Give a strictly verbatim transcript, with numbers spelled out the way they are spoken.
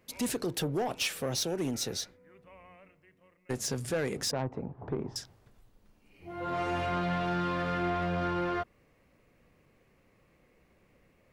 It's difficult to watch for us audiences. It's a very exciting piece.